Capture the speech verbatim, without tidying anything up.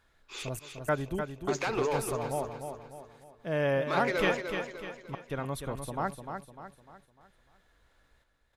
Sono stati tutti quest'anno sono morti. Eh, ma anche, anche, anche, anche l'anno scorso, ma anche,